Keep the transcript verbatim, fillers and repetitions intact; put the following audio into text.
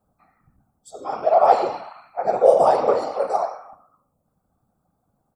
सलमान मेरा भाई है, अगर वो भाई बड़ी जिम्मेदार